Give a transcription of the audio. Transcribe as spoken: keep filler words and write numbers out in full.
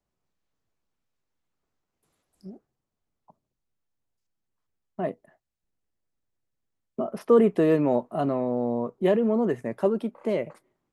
はい。まあ、ストーリーというよりも、あのーやるものですね。歌舞伎って、